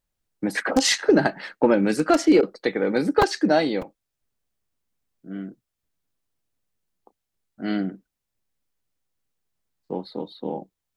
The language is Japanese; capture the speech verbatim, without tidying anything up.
難しくない？ごめん、難しいよって言ったけど、難しくないよ。うん。うん。そうそうそう。